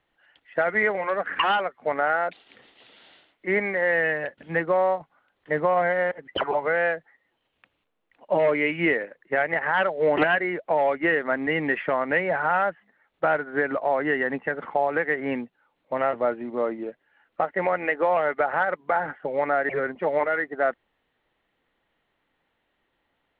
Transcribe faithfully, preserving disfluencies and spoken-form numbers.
شبیه اونا رو خلق کند، این نگاه نگاه در واقع آیه‌ایه، یعنی هر هنری آیه و نشانه‌ای هست بر ذل آیه، یعنی که خالق این هنر و زیباییه. وقتی ما نگاه به هر بحث هنری داریم، چه هنری که در